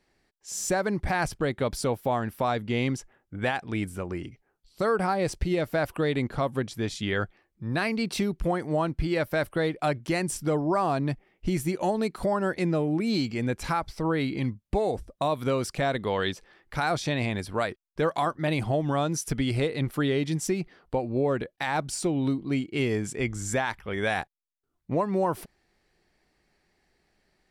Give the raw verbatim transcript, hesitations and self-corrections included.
Seven pass breakups so far in five games. That leads the league. Third highest P F F grade in coverage this year. ninety-two point one P F F grade against the run. He's the only corner in the league in the top three in both of those categories. Kyle Shanahan is right. There aren't many home runs to be hit in free agency, but Ward absolutely is exactly that. One more. F-